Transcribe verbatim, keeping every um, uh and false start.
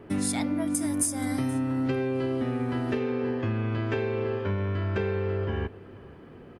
ฉันรักเธอจัง